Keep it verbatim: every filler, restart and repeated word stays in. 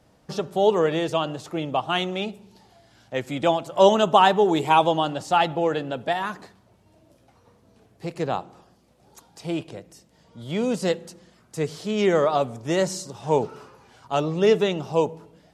Worship folder. It is on the screen behind me. If you don't own a Bible, we have them on the sideboard in the back. Pick it up. Take it. Use it to hear of this hope, a living hope